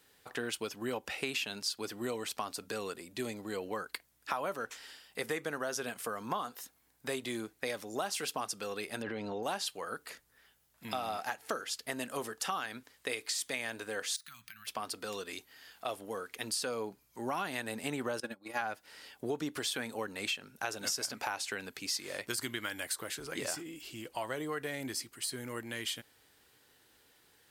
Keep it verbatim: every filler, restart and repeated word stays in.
doctors with real patients, with real responsibility, doing real work. However, if they've been a resident for a month, they do they have less responsibility and they're doing less work mm. uh, at first. And then over time, they expand their scope and responsibility of work. And so Ryan and any resident we have will be pursuing ordination as an okay. assistant pastor in the P C A. This is going to be my next question. Is like, yeah. is he, he already ordained? Is he pursuing ordination?